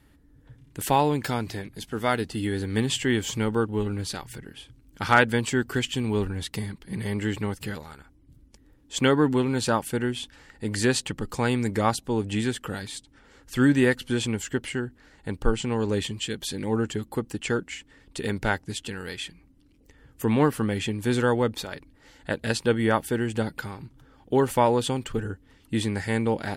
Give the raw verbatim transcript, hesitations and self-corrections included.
The following content is provided to you as a ministry of Snowbird Wilderness Outfitters, a high-adventure Christian wilderness camp in Andrews, North Carolina. Snowbird Wilderness Outfitters exists to proclaim the gospel of Jesus Christ through the exposition of Scripture and personal relationships in order to equip the church to impact this generation. For more information, visit our website at s w outfitters dot com or follow us on Twitter using the handle at